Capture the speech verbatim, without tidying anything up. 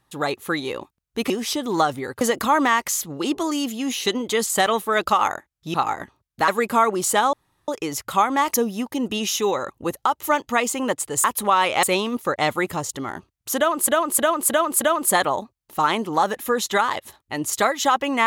right for you. Because you should love your car. Because at CarMax, we believe you shouldn't just settle for a car. You are. Every car we sell is CarMax, so you can be sure with upfront pricing that's the that's why same for every customer. So don't, so don't, so don't, so don't, so don't settle. Find love at first drive and start shopping now.